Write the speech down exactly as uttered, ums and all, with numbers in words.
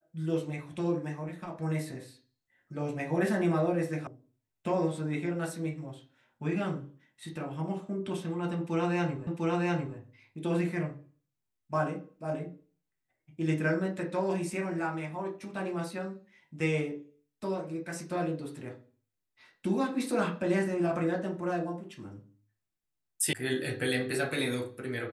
los, mejo- todos los mejores japoneses, los mejores animadores de Japón, todos se dijeron a sí mismos, oigan, si trabajamos juntos en una temporada de anime, temporada de anime, y todos dijeron, vale, vale, y literalmente todos hicieron la mejor chuta animación de toda, de casi toda la industria. ¿Tú has visto las peleas de la primera temporada de One Punch Man? Sí, el, el pelea empieza peleando primero